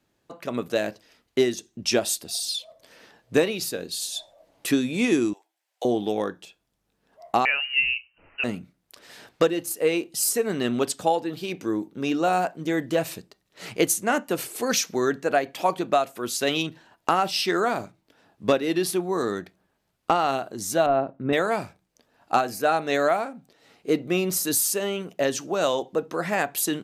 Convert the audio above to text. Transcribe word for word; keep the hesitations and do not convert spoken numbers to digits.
outcome of that is justice. Then he says, to you, O Lord, I sing. But it's a synonym, what's called in Hebrew, milah nirdefet. It's not the first word that I talked about for saying Asherah, but it is the word Azamera. Azamera, it means to sing as well, but perhaps in